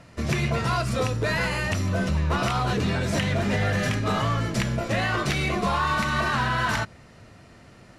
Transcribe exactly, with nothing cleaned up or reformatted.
People are so bad, all I do is say my head and bone. Tell me why.